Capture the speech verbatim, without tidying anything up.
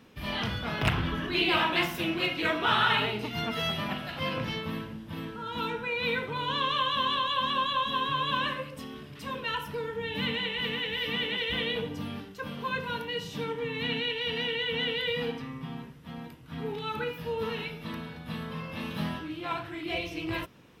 We are messing with your mind. Are we right to masquerade, to put on this charade? Who are we fooling? We are creating a